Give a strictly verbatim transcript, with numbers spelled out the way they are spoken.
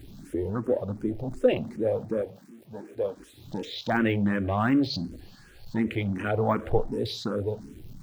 fear of what other people think. They're, they're, they're, they're scanning their minds and thinking, how do I put this so that